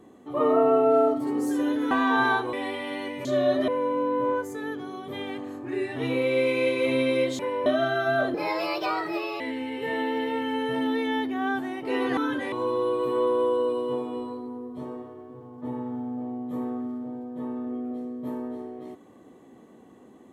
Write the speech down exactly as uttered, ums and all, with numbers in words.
Oh, tout sera riche de tout se donner, plus riche de ne rien garder, ne rien garder que donner.